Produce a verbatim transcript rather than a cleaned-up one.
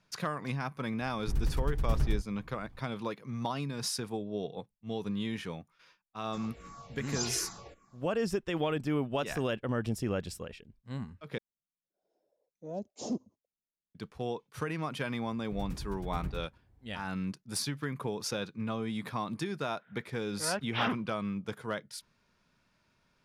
What's currently happening now is the Tory party is in a kind of like minor civil war, more than usual, um, because... What is it they want to do, and what's yeah. the le emergency legislation? Mm. Okay. What? Deport pretty much anyone they want to Rwanda, yeah. and the Supreme Court said, no, you can't do that because what? you haven't done the correct